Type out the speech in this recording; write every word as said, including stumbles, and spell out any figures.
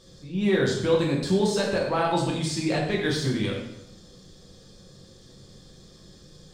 Years building a tool set that rivals what you see at bigger studios.